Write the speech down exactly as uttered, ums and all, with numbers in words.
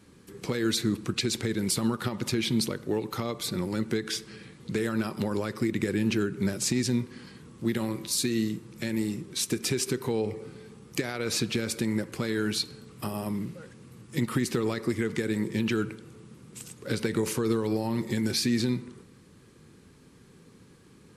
Players who participate in summer competitions like World Cups and Olympics, they are not more likely to get injured in that season. We don't see any statistical data suggesting that players um, increase their likelihood of getting injured as they go further along in the season.